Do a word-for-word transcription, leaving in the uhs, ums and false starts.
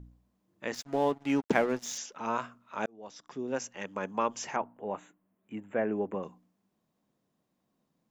As more new parents are, I was clueless and my mum's help was invaluable.